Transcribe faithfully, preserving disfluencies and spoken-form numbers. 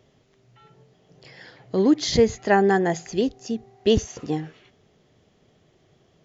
Лучшая страна на свете песня.